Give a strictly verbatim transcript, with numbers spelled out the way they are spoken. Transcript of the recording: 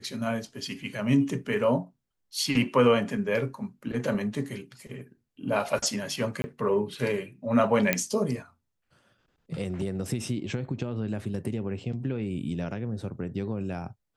reflexionar específicamente, pero sí puedo entender completamente que, que la fascinación que produce una buena historia. Entiendo, sí, sí. Yo he escuchado de la filatería, por ejemplo, y, y la verdad que me sorprendió con la,